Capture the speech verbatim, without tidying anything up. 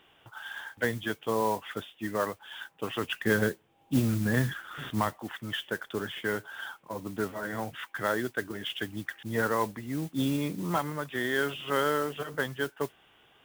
Będzie to festiwal troszeczkę inny smaków niż te, które się odbywają w kraju. Tego jeszcze nikt nie robił i mam nadzieję, że, że będzie to